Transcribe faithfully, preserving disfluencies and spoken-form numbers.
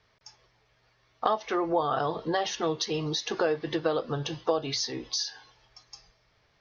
After a while, national teams took over development of bodysuits.